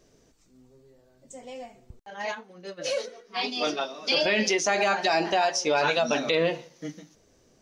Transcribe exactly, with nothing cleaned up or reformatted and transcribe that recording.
चले गए। तो फ्रेंड्स, जैसा कि आप जानते हैं आज शिवानी का बर्थडे है